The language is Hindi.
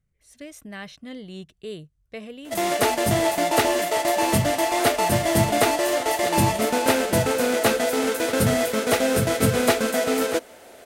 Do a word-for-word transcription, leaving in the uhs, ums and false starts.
स्विस नेशनल लीग ए पहली लीग